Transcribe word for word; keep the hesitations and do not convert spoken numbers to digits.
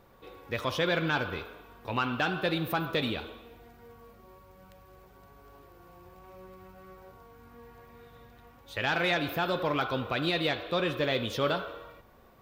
De José Bernarde, comandante de infantería. Será realizado por la compañía de actores de la emisora